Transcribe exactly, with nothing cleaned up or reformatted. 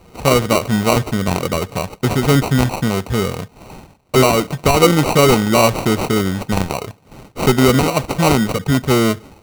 paragraphs and writing about it like that. This is international too. Like, that only started last year's series, anyway. So the amount of times that people